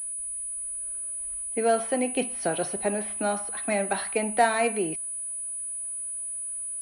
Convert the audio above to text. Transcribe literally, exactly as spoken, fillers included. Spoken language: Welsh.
Fi welson ni gitso dros y penwythnos ac mae o'n bachgen da i fi.